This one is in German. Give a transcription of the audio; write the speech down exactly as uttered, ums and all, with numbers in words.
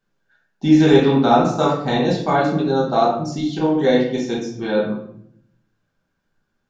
Diese Redundanz darf keinesfalls mit einer Datensicherung gleichgesetzt werden.